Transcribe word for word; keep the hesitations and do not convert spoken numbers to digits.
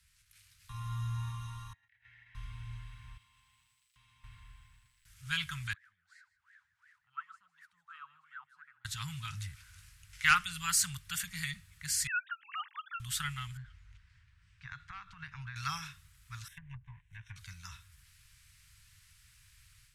Welcome back. चाहूंगा क्या आप इस बात से मुत्तफिक हैं कि दूसरा नाम है कि अताअतु लिअम्रिल्लाह वल खिदमतु लिखल्किल्लाह।